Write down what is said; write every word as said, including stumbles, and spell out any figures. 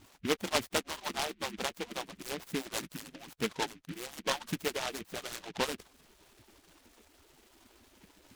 Viete mať petrolu na jednom pracovnom mieste veľkým úspechom. Nie iba učiteľa, ale celého kolektívu.